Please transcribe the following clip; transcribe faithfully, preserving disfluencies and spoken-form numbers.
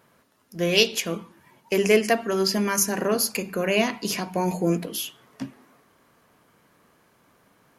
De hecho, el delta produce más arroz que Corea y Japón juntos.